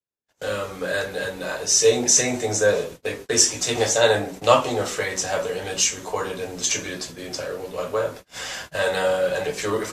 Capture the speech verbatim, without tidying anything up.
um, and and uh, saying saying things that like basically taking a stand and not being afraid to have their image recorded and distributed to the entire World Wide Web. And uh, and if you're if